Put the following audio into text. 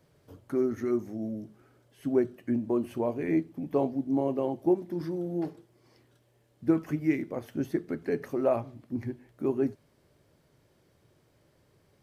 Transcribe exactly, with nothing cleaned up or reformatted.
que je vous souhaite une bonne soirée, tout en vous demandant, comme toujours, de prier, parce que c'est peut-être là que